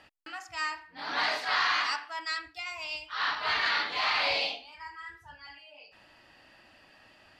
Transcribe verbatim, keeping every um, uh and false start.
नमस्कार। नमस्कार। आपका नाम क्या है? आपका नाम क्या है? मेरा नाम सोनाली है।